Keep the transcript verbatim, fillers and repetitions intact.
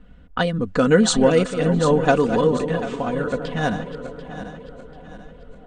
I am a gunner's wife and know how to load and fire a cannon.